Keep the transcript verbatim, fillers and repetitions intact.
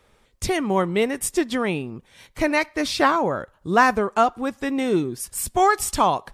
ten more minutes to dream. Connect the shower. Lather up with the news, sports talk,